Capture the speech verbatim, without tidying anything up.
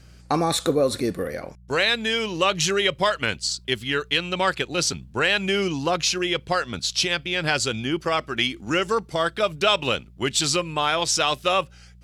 I'm Oscar Wells Gabriel. Brand new luxury apartments. If you're in the market, listen. Brand new luxury apartments. Champion has a new property, River Park of Dublin, which is a mile south of